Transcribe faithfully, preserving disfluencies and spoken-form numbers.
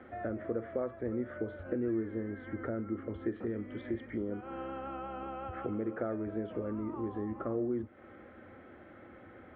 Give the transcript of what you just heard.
And for the fasting, if for any reasons you can't do from six a.m. to six p.m. for medical reasons or any reason, you can always